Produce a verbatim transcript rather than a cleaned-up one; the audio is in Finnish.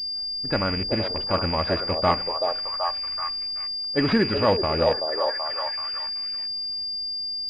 Mitä mä menin Prismasta hakemaan siis tota... Eikö silitysrautaa joo?